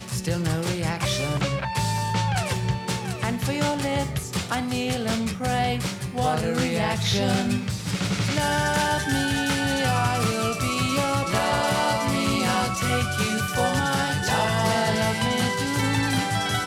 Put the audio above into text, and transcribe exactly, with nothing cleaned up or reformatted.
still no reaction. And for your lips I kneel and pray, what a reaction. Love me, I will be your love me, I'll take you for my love.